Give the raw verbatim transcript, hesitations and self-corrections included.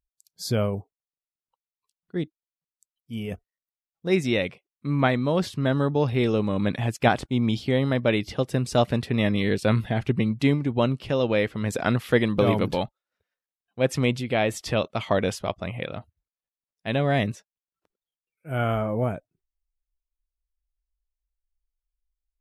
So, agreed. Yeah. Lazy Egg. My most memorable Halo moment has got to be me hearing my buddy tilt himself into an aneurysm after being doomed one kill away from his unfriggin' believable. Don't. What's made you guys tilt the hardest while playing Halo? I know Ryan's. Uh, what?